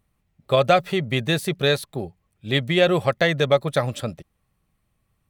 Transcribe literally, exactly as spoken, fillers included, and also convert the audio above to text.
Gaddafi ବିଦେଶୀ ପ୍ରେସ୍‌କୁ ଲିବିୟାରୁ ହଟାଇ ଦେବାକୁ ଚାହୁଁଛନ୍ତି ।